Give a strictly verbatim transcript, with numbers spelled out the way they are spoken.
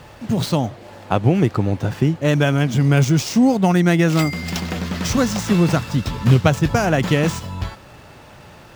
pour cent. Ah bon, mais comment t'as fait? Eh ben, je, ben, je choure dans les magasins. Choisissez vos articles, ne passez pas à la caisse.